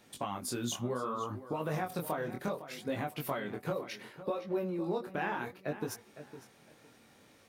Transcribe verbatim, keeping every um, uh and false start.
responses were, well, they have to fire the coach. They have to fire the coach. But when you look back at this